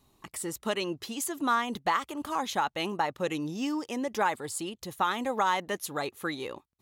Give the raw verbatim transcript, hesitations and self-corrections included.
CarMax is putting peace of mind back in car shopping by putting you in the driver's seat to find a ride that's right for you.